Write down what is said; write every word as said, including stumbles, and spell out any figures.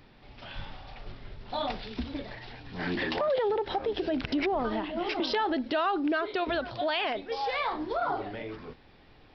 Oh, oh, your little puppy can like do all that. Michelle, the dog knocked over the plant. Michelle, look.